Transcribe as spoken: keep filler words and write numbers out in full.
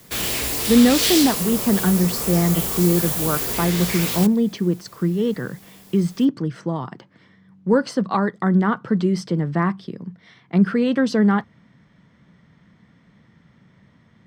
The notion that we can understand a creative work by looking only to its creator is deeply flawed. Works of art are not produced in a vacuum, and creators are not